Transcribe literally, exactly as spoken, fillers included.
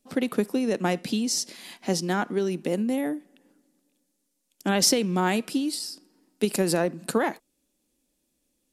pretty quickly that my peace has not really been there. And I say my peace because I'm correct.